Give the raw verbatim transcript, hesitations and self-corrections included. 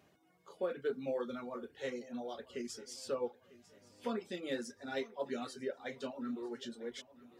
quite a bit more than I wanted to pay in a lot of cases. So funny thing is, and I, I'll be honest with you, I don't remember which is which.